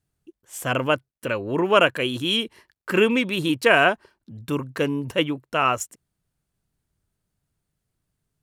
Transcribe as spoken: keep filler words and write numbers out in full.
सर्वत्र उर्वरकैः, कृमिभिः च दुर्गन्धयुक्ता अस्ति।